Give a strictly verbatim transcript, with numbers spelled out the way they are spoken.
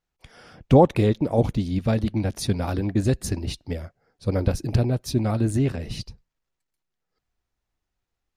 Dort gelten auch die jeweiligen nationalen Gesetze nicht mehr, sondern das internationale Seerecht.